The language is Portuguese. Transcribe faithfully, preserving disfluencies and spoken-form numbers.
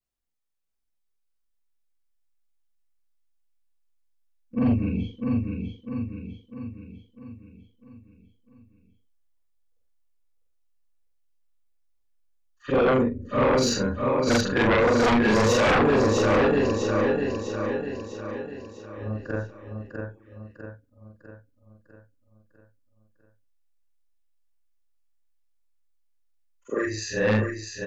Uhum, uhum, uhum, uhum, uhum, uhum, uhum. Fala- Nossa, nossa, mas presencial, presencial, presencial, presencial, presencial, presencial, presencial. Nota, nota, nota, nota, nota, nota, nota. Pois é, pois